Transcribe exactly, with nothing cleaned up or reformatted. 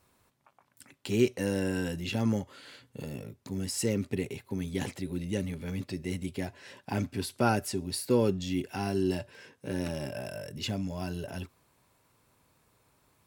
che, ehm, diciamo, ehm, come sempre e come gli altri quotidiani ovviamente dedica ampio spazio quest'oggi al ehm, diciamo al al